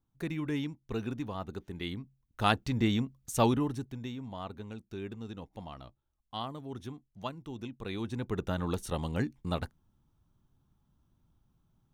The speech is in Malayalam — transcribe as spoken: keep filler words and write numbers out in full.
കരിയുടെയും പ്രകൃതിവാതകത്തിന്റെയും കാറ്റിന്റെയും സൗരോർജ്ജത്തിന്റെയും മാർഗങ്ങൾ തേടുന്നതിനൊപ്പമാണ് ആണവോർജ്ജം വൻതോതിൽ പ്രയോജനപ്പെടുത്താനുള്ള ശ്രമങ്ങൾ നട